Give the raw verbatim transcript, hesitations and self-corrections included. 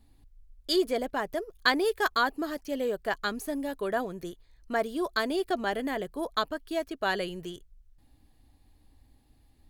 ఈ జలపాతం అనేక ఆత్మహత్యల యొక్క అంశంగా కూడా ఉంది మరియు అనేక మరణాలకు అపఖ్యాతి పాలైంది.